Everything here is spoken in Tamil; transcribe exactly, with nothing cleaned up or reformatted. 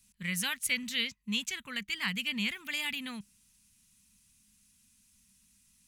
ரெசார்ட் சென்று நீச்சல் குளத்தில் அதிக நேரம் விளையாடினோம்.